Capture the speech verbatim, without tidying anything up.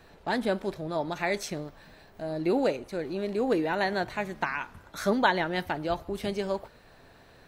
完全不同的，我们还是请呃刘伟，就是因为刘伟原来呢他是打横板两面反胶弧圈结合。